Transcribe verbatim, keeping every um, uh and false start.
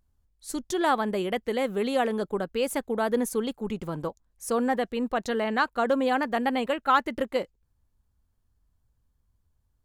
சுற்றுலா வந்த இடத்துல வெளியாளுங்க கூட பேசக் கூடாதுன்னு சொல்லி கூட்டிட்டு வந்தோம். சொன்னத பின்பற்றலேன்னா கடுமையான தண்டனைகள் காத்துட்டு இருக்கு.